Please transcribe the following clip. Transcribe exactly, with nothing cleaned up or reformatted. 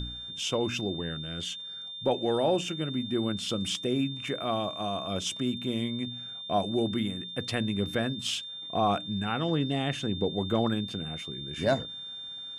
social awareness. But we're also going to be doing some stage uh, uh, speaking. Uh, we'll be attending events, uh, not only nationally, but we're going internationally this yeah. year.